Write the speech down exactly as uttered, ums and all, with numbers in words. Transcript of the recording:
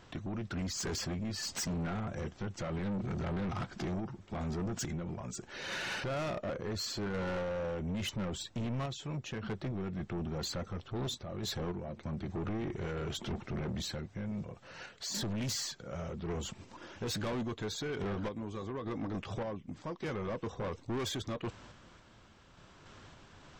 პოლიტიკური დღის წესრიგის წინა ერთ-ერთ ძალიან ძალიან აქტიურ პლანზე და წინა პლანზე. და ეს ნიშნავს იმას, რომ ჩეხეთი გვერდით უდგას საქართველოს თავის ევროატლანტიკური სტრუქტურებისაგან სვლის დროს. ეს გავიგოთ ესე ბატონო ზაზრო, მაგრამ ხვალ ხვალ კი არა, რატო ხვალ? უესის ნატოს